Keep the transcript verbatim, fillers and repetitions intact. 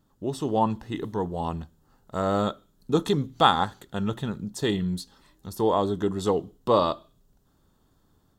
Walsall one, Peterborough one. Uh, looking back and looking at the teams, I thought that was a good result, but